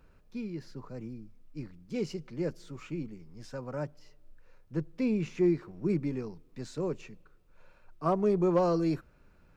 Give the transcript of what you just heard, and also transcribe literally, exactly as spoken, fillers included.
Какие сухари! Их десять лет сушили, не соврать. Да ты еще их выбелил, песочек. А мы, бывало, их